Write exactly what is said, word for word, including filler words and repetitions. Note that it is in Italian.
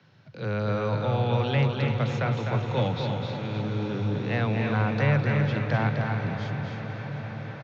Uh, ho letto in passato qualcosa. Uh, è una terra, una città.